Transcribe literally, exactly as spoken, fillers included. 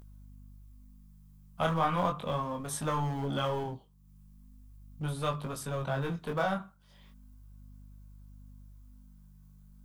أربع نقط اه، بس لو لو بالظبط، بس لو تعادلت بقى.